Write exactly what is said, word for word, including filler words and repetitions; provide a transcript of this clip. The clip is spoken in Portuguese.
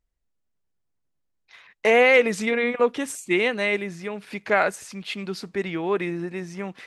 É, eles iam enlouquecer, né? Eles iam ficar se sentindo superiores, eles iam